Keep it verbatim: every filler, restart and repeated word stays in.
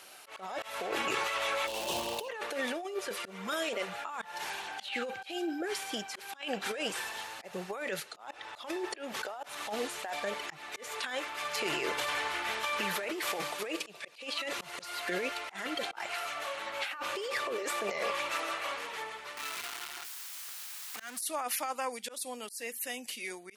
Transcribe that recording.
God for you. Get up the loins of your mind and heart, that you obtain mercy to find grace by the word of God coming through God's own servant at this time to you. Be ready for great impartation of the Spirit and life. Happy listening. And so, our Father, we just want to say thank you. We